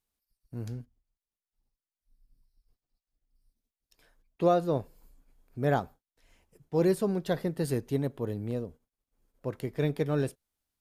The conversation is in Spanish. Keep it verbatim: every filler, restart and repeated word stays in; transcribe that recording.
Ujú. Tú hazlo. Mira, por eso mucha gente se detiene por el miedo, porque creen que no les